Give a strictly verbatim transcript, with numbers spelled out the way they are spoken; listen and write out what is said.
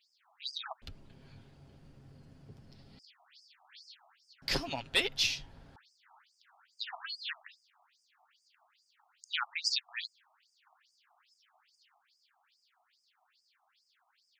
Come on, bitch!